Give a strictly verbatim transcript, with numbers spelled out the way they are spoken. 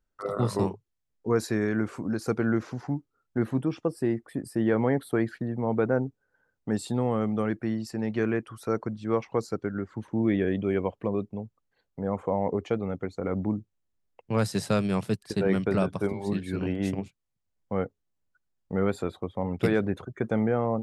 Trop Heu, ça. au ouais, c'est le fou le ça s'appelle le foufou. Le foutou, je pense, c'est exclu c'est il y a moyen que ce soit exclusivement banane, mais sinon, hem, dans les pays sénégalais, tout ça, Côte d'Ivoire, je crois, ça s'appelle le foufou et il y a il doit y avoir plein d'autres noms. Mais enfin, au Tchad, on appelle ça la boule. Ouais, c'est ça, mais en fait, C'est c'est le avec même base plat de partout, c'est semoule, du juste le nom qui riz. change. Ouais, mais ouais, ça se ressemble. Toi, il y Et a des trucs que tu aimes bien